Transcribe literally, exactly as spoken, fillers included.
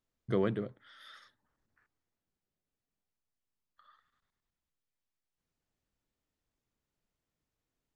go into it.